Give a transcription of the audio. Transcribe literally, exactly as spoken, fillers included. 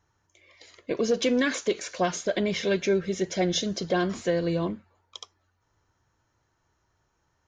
It was a gymnastics class that initially drew his attention to dance early on.